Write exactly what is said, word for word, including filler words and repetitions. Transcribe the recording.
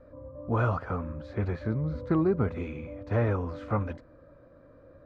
Welcome, citizens, to Liberty, Tales from the